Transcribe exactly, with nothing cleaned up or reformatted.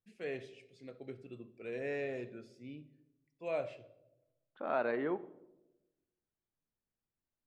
de festa, tipo assim, na cobertura do prédio, assim. O que tu acha? Cara, eu